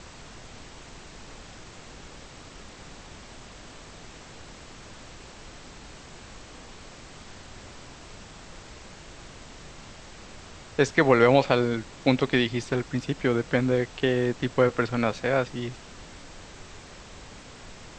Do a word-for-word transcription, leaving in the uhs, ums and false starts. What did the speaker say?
Es que volvemos al punto que dijiste al principio, depende de qué tipo de persona seas y